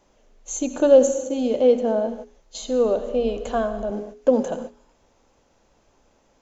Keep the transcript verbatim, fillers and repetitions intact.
Six C eight should he come don't